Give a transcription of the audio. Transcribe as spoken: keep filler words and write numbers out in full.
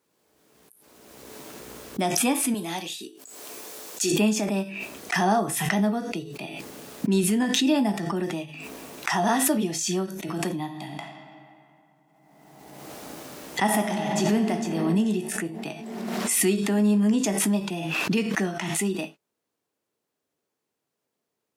夏休みのある日、自転車で川を遡っていって、水のきれいなところで川遊びをしようってことになったんだ。朝から自分たちでおにぎり作って、水筒に麦茶詰めてリュックを担いで、